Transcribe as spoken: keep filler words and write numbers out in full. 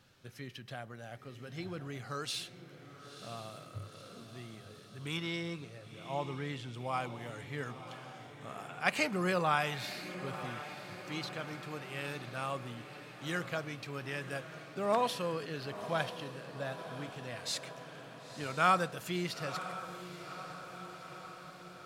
the Feast of Tabernacles, but he would rehearse uh, the, the meaning and all the reasons why we are here. Uh, I came to realize with the feast coming to an end and now the year coming to an end that there also is a question that we can ask. You know, now that the feast has